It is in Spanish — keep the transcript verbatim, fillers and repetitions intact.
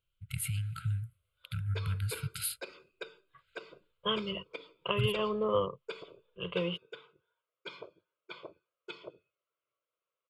veinticinco. Toman buenas fotos. Ah, mira. Había uno, el que viste.